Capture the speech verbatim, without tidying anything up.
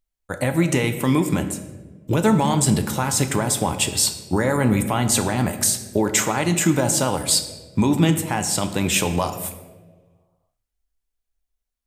every day for movement. Whether mom's into classic dress watches, rare and refined ceramics, or tried and true bestsellers, Movement has something she'll love.